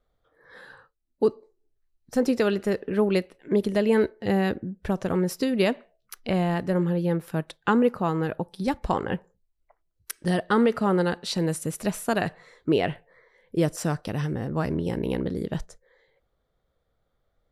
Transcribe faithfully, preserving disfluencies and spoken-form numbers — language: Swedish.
Och sen tyckte jag det var lite roligt. Mikael Dahlén eh, pratade om en studie eh, där de hade jämfört amerikaner och japaner. Där amerikanerna kände sig stressade mer i att söka det här med vad är meningen med livet.